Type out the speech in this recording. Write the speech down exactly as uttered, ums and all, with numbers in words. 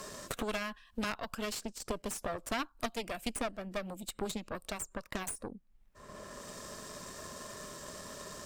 która ma określić typy stolca. O tej grafice będę mówić później podczas podcastu.